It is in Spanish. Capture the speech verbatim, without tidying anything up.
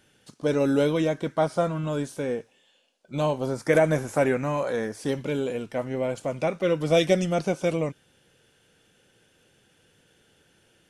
Pero luego ya que pasan uno dice, no, pues es que era necesario, ¿no? Eh, siempre el, el cambio va a espantar, pero pues hay que animarse a hacerlo.